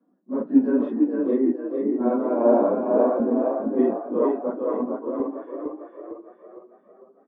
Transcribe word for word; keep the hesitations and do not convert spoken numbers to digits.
ما تنزلش البيت على البيت